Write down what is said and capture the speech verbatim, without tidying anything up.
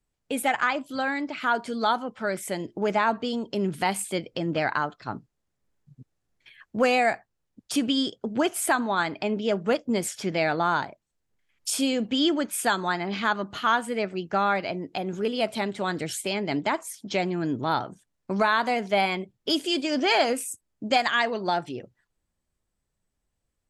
is that I've learned how to love a person without being invested in their outcome. Where to be with someone and be a witness to their life, to be with someone and have a positive regard and, and really attempt to understand them, that's genuine love. Rather than, if you do this, then I will love you.